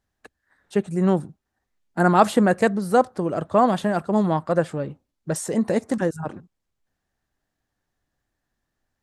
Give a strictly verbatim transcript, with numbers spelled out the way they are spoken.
شركه لينوفو. انا ما اعرفش الماركات بالظبط والارقام عشان ارقامهم معقده شويه، بس انت اكتب هيظهر لك.